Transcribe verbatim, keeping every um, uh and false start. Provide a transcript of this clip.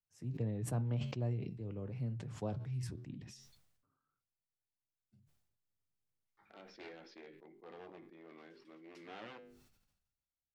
¿sí? Tener esa mezcla de, de olores entre fuertes y sutiles. Así es, así es, concuerdo contigo, no es, no es nada